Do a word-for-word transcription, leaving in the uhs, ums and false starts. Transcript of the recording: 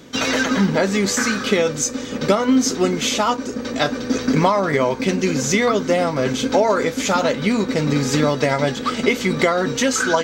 As you see, kids, guns when shot at Mario can do zero damage, or if shot at you can do zero damage if you guard just like